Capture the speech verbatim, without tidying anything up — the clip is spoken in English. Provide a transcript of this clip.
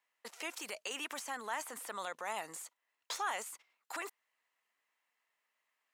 fifty to eighty percent less than similar brands. Plus, Quince